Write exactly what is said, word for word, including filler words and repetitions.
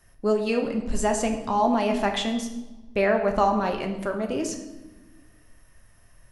Will you, in possessing all my affections, bear with all my infirmities?